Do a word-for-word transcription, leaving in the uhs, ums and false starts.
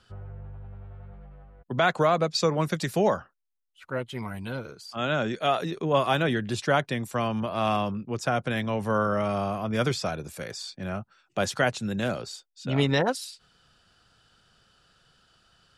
We're back, Rob, episode one fifty-four. Scratching my nose. I know. Uh, well, I know you're distracting from um, what's happening over uh, on the other side of the face, you know, by scratching the nose. So. You mean this?